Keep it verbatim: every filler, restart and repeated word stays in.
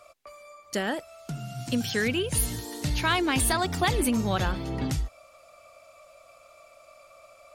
Dirt? Impurities? Try micellar cleansing water.